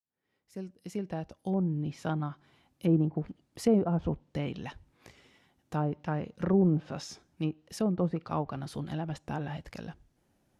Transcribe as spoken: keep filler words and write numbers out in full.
siltä, että onni-sana ei, niin kuin, se ei asu teillä. Tai, tai runsas, niin se on tosi kaukana sun elämästä tällä hetkellä.